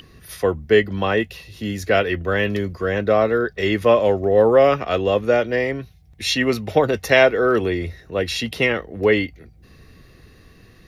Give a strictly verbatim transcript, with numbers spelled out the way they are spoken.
for Big Mike. He's got a brand new granddaughter, Ava Aurora. I love that name. She was born a tad early. Like, she can't wait